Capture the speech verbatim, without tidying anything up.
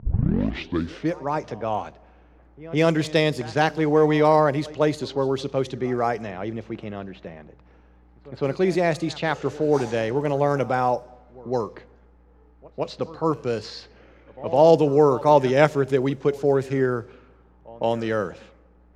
fit right to God. He understands exactly where we are, and He's placed us where we're supposed to be right now, even if we can't understand it. And so in Ecclesiastes chapter four today, we're going to learn about work. What's the purpose of all the work, all the effort that we put forth here on the earth?